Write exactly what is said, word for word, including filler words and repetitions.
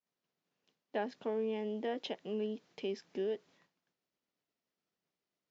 Does Coriander Chutney Taste Good